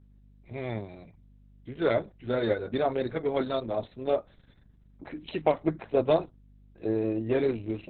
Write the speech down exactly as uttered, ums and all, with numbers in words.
Hmm. Güzel, güzel yerler. Bir Amerika, bir Hollanda. Aslında iki farklı kıtadan e, yer özlüyorsun.